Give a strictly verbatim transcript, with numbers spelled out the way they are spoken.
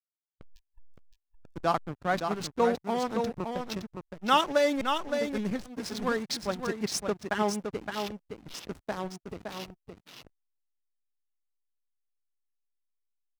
The doctrine of Christ. Let us go on into perfection. Not laying it, not laying it. This, this is where he explains it. It's the foundation. It's the foundation.